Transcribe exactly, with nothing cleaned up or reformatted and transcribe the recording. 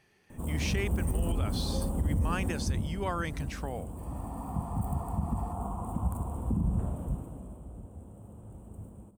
You shape and mold us. You remind us that you are in control.